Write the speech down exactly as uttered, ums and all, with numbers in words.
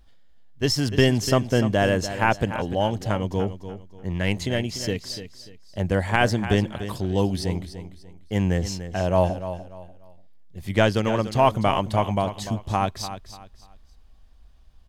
This has this been has something, something that has that happened, happened a long time ago, ago in nineteen ninety-six, and there hasn't, there hasn't been, been a closing, closing in this, in this at, all. at all. If you guys don't know what I'm talking about, I'm talking about Tupac's